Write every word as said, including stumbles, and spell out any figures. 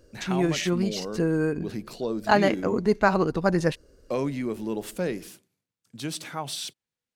qui euh, juriste euh, à la, au départ droit des achats. Oh, you of little faith, just how